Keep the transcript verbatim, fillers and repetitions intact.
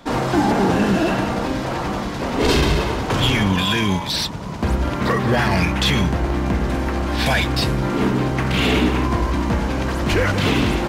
You lose. Round two. Fight.